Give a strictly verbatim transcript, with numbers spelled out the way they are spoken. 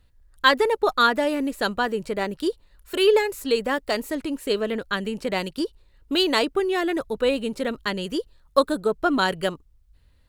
అదనపు ఆదాయాన్ని సంపాదించడానికి, ఫ్రీలాన్స్ లేదా కన్సల్టింగ్ సేవలను అందించడానికి మీ నైపుణ్యాలను ఉపయోగించడం అనేది ఒక గొప్ప మార్గం.